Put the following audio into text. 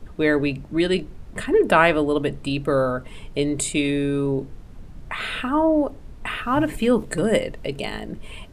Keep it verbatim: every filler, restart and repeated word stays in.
where we really kind of dive a little bit deeper into how how to feel good again.